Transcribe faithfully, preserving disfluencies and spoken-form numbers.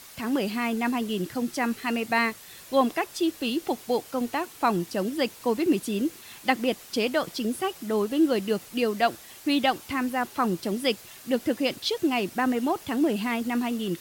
tháng mười hai năm hai nghìn không trăm hai mươi ba, gồm các chi phí phục vụ công tác phòng chống dịch covid mười chín, đặc biệt chế độ chính sách đối với người được điều động, huy động tham gia phòng chống dịch được thực hiện trước ngày ba mươi mốt tháng mười hai năm hai nghìn